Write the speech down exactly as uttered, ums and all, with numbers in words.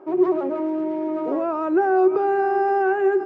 وعلى ما